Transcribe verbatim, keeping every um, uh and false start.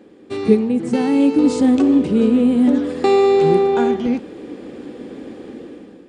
ข้างในใจของฉันเพียง